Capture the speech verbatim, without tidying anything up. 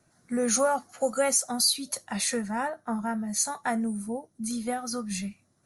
Le joueur progresse ensuite à cheval en ramassant à nouveau divers objets.